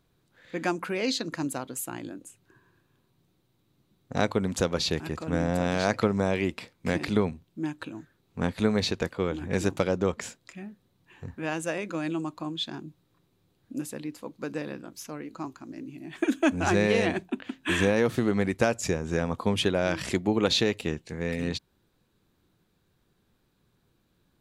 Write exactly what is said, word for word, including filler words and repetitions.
וגם creation comes out of silence. הכל נמצא בשקט, הכל מהריק, מהכלום. מהכלום. מהכלום יש את הכל, איזה פרדוקס. כן, ואז האגו אין לו מקום שם. נסה לדפוק בדלת, I'm sorry, you can't come in here. זה היופי במדיטציה, זה המקום של החיבור לשקט.